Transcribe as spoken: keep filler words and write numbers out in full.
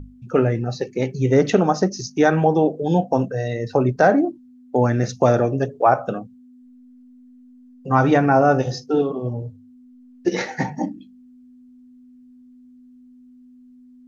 y no sé qué, y de hecho nomás existía el modo uno con, eh, solitario o en escuadrón de cuatro. No había nada de esto.